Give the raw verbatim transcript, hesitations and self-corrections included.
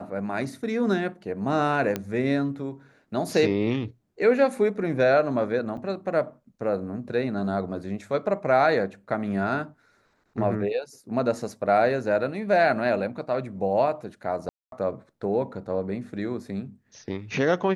é mais frio, né? Porque é mar, é vento. Não sei. Sim. Eu já fui pro inverno uma vez, não pra, pra, pra não entrei, né, na água, mas a gente foi pra praia, tipo, caminhar uma Uhum. vez. Uma dessas praias era no inverno, é. Eu lembro que eu tava de bota, de casaco, tava touca, tava bem frio, assim. Sim. Chega a